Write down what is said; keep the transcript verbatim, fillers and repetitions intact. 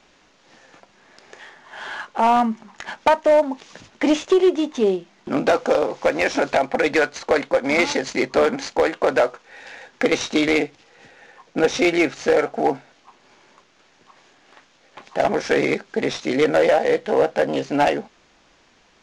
А потом крестили детей. Ну так, конечно, там пройдет сколько месяцев, и то сколько так крестили, носили в церкву. Там уже их крестили, но я этого-то не знаю.